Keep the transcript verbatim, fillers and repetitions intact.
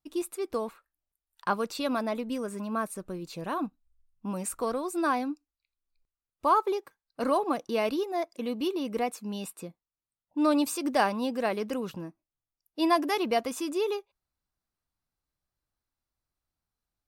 из цветов. А вот чем она любила заниматься по вечерам, мы скоро узнаем. Павлик, Рома и Арина любили играть вместе. Но не всегда они играли дружно. Иногда ребята сидели